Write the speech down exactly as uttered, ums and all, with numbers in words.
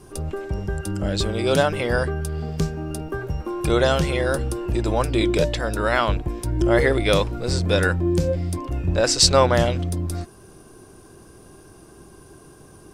Alright, so when you go down here, go down here. Dude, the one dude got turned around. Alright, here we go. This is better. That's the snowman.